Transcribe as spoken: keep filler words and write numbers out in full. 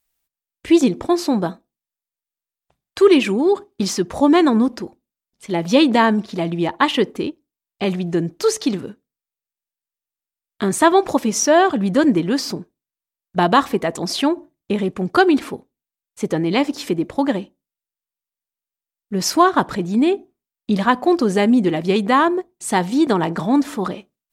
Puis il prend son bain. Tous les jours, il se promène en auto. C'est la vieille dame qui la lui a achetée. Elle lui donne tout ce qu'il veut. Un savant professeur lui donne des leçons. Babar fait attention et répond comme il faut. C'est un élève qui fait des progrès. Le soir, après dîner, il raconte aux amis de la vieille dame sa vie dans la grande forêt.